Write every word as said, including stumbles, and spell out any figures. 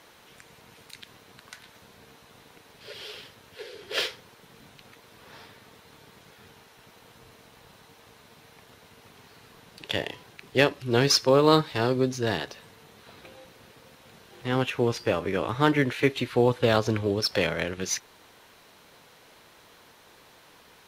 Okay. Yep, no spoiler. How good's that? How much horsepower? We got one hundred fifty-four thousand horsepower out of a